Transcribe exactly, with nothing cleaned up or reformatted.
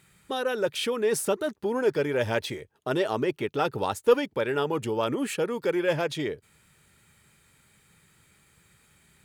મારા લક્ષ્યોને સતત પૂર્ણ કરી રહ્યા છીએ અને અમે કેટલાક વાસ્તવિક પરિણામો જોવાનું શરૂ કરી રહ્યા છીએ.